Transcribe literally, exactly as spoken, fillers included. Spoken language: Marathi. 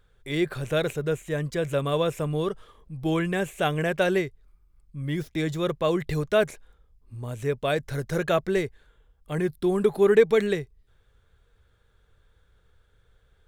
एक हजार सदस्यांच्या जमावासमोर बोलण्यास सांगण्यात आले. मी स्टेजवर पाऊल ठेवताच माझे पाय थरथर कापले आणि तोंड कोरडे पडले.